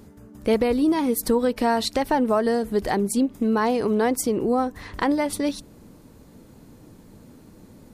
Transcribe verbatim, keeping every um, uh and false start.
Der Berliner Historiker Stefan Wolle wird am siebten Mai um neunzehn Uhr anlässlich